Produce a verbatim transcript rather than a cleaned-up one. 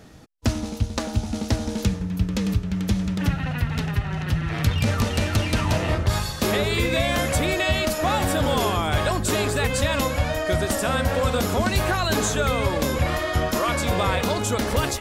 Hey there, Teenage Baltimore! Don't change that channel, because it's time for the Corny Collins Show. Brought to you by Ultra Clutch